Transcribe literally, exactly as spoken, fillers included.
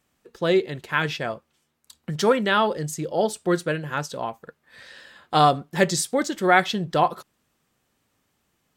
play, and cash out. Join now and see all sports betting has to offer. Um, head to sports interaction dot com.